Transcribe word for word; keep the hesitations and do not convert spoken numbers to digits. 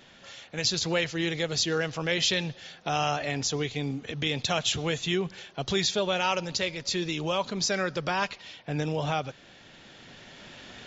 And it's just a way for you to give us your information, uh, and so we can be in touch with you. Uh, please fill that out and then take it to the Welcome Center at the back, and then we'll have it.